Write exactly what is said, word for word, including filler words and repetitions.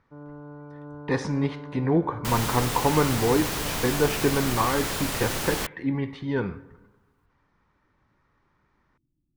Dessen nicht genug, man kann Common Voice Spenderstimmen nahezu perfekt imitieren.